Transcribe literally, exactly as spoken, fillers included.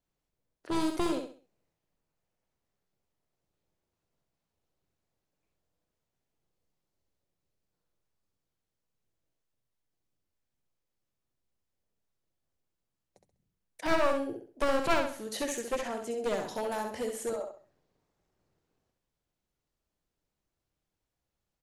V D他们的战服确实非常经典，红蓝配色。